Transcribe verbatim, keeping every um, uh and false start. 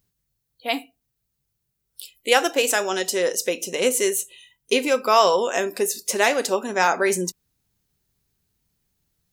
Okay. The other piece I wanted to speak to this is if your goal, and because today we're talking about reasons